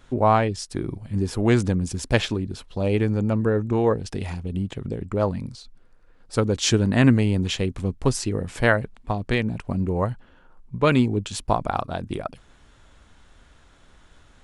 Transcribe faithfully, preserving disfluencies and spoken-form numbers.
wise to, and this wisdom is especially displayed in the number of doors they have in each of their dwellings, so that should an enemy in the shape of a pussy or a ferret pop in at one door, Bunny would just pop out at the other.